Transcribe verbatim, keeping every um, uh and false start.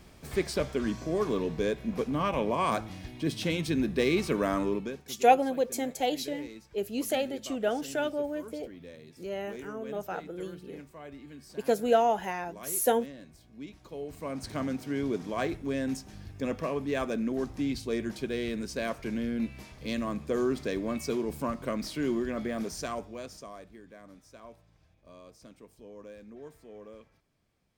Fix up the report a little bit, but not a lot. Just changing the days around a little bit. Struggling with temptation? If you say that you don't struggle with it, yeah, I don't know if I believe you. Because we all have some. Weak cold fronts coming through with light winds. Going to probably be out of the northeast later today and this afternoon and on Thursday. Once the little front comes through, we're going to be on the southwest side here down in south uh, central Florida and north Florida.